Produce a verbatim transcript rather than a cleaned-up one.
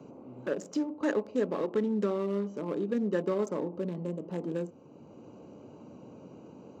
but still quite okay about opening doors, or even the doors are open and then the peddlers